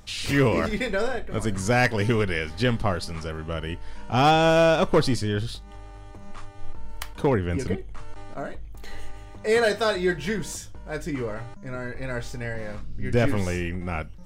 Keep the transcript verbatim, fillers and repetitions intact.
Sure. You didn't know that? Come That's on. exactly who it is. Jim Parsons, everybody. Uh, of course he's here. Corey Vincent. Okay? All right. And I thought you're Juice. That's who you are in our in our scenario. You're Definitely Juice. not